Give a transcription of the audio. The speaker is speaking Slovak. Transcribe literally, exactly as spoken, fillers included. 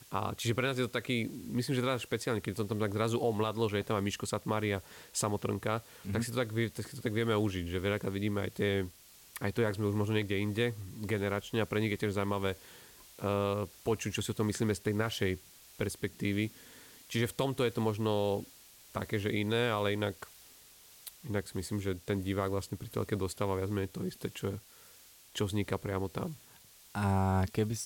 A čiže pre nás je to taký, myslím, že teda špeciálne, keď som tam tak zrazu omladlo, že je tam aj Miško Satmári a Samotrnka, mm-hmm. tak, si to tak, tak si to tak vieme užiť, že veľakrát vidíme aj tie, aj to, jak sme už možno niekde inde, generačne, a pre nich je tiež zaujímavé uh, počuť, čo si o tom myslíme z tej našej perspektívy. Čiže v tomto je to možno také, že iné, ale inak, inak si myslím, že ten divák vlastne pri telke dostáva viac menej to isté, čo, čo vzniká priamo tam. A keby